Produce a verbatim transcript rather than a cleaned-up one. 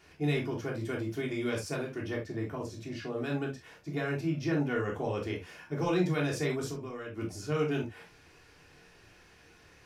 In April twenty twenty-three, the U S Senate rejected a constitutional amendment to guarantee gender equality. According to N S A whistleblower Edward Snowden,